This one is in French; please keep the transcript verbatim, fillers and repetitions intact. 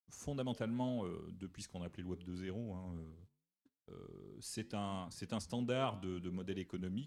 fondamentalement, euh, depuis ce qu'on a appelé le Web deux point zéro, hein, euh, euh, c'est un, c'est un standard de, de modèle économique